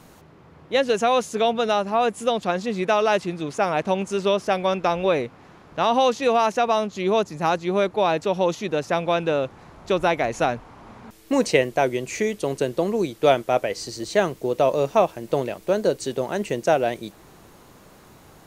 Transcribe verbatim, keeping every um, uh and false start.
淹水超过十公分呢，它会自动传讯息到赖群组上来通知说相关单位，然后后续的话，消防局或警察局会过来做后续的相关的救灾改善。目前大园区中正东路一段八百四十巷国道二号涵洞两端的自动安全栅栏已